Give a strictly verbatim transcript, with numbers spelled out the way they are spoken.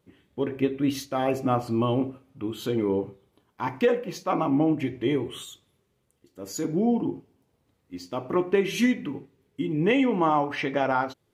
porque tu estás nas mãos do Senhor. Aquele que está na mão de Deus está seguro, está protegido, e nem o mal chegará